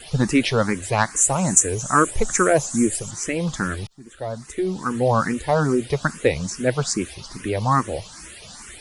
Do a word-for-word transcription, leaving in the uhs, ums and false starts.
For the teacher of exact sciences, our picturesque use of the same term to describe two or more entirely different things never ceases to be a marvel.